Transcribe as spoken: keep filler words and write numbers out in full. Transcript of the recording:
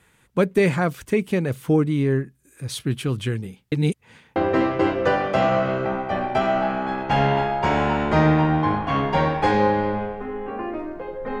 But they have taken a forty-year spiritual journey. He...